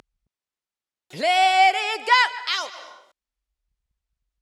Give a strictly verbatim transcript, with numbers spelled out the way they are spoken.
Let it go out.